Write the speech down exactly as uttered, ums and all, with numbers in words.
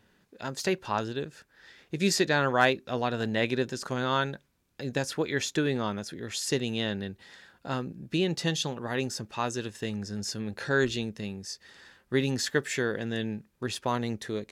Um, stay positive. If you sit down and write a lot of the negative that's going on, that's what you're stewing on. That's what you're sitting in. And um, be intentional at writing some positive things and some encouraging things, reading scripture and then responding to it